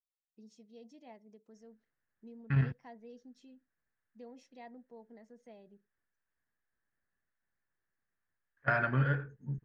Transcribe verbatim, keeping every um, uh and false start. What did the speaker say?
A gente via direto. E depois eu me mudei, Hum. casei, a gente deu um esfriado um pouco nessa série. Caramba,